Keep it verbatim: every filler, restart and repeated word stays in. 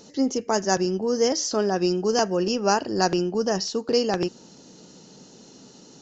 Les principals avingudes són l'avinguda Bolívar, l'avinguda Sucre i l'avinguda